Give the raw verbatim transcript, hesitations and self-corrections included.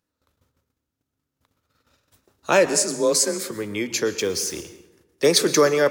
Hi, this is Wilson from Renewed Church O C. Thanks for joining our